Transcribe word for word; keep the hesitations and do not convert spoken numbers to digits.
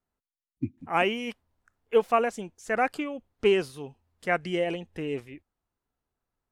Aí eu falei assim, será que o peso que a de Ellen teve